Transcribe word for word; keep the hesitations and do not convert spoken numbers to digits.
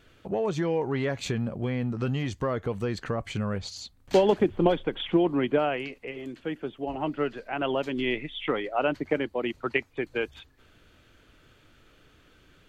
What was your reaction when the news broke of these corruption arrests? Well, look, it's the most extraordinary day in FIFA's one hundred eleven year history. I don't think anybody predicted that